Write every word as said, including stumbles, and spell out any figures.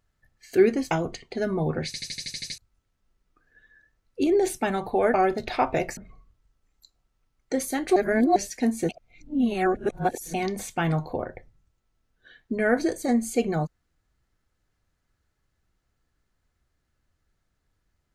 through the out to the motor. In the spinal cord are the topics. The central nervous consists of nerves and spinal cord. Nerves that send signals